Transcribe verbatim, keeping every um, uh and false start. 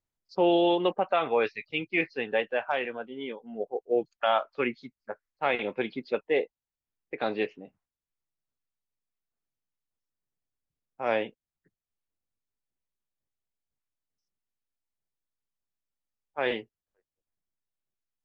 そのパターンが多いですね。研究室に大体入るまでに、もう大方取り切っちゃ、単位を取り切っちゃって、って感じですね。はい。はい。